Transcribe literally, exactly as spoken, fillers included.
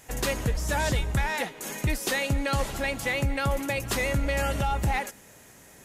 Electric Sonic, yeah. This ain't no plain Jane, no make ten mil off hat.